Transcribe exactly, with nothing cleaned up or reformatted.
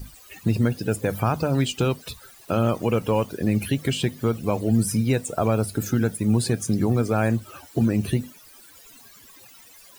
nicht möchte, dass der Vater irgendwie stirbt äh, oder dort in den Krieg geschickt wird, warum sie jetzt aber das Gefühl hat, sie muss jetzt ein Junge sein, um in den Krieg